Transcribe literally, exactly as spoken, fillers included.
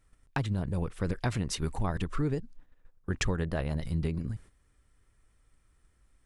"I do not know what further evidence you require to prove it," retorted Diana indignantly.